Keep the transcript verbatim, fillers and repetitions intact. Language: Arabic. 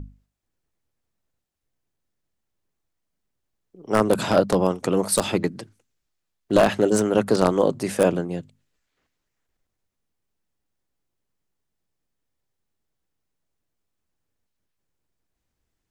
عندك حق طبعا، كلامك صح جدا. لا احنا لازم نركز على النقط دي فعلا يعني.